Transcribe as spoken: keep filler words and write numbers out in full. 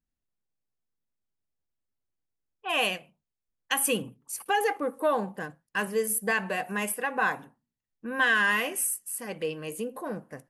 É, assim, se fazer por conta, às vezes dá ba- mais trabalho, mas sai bem mais em conta.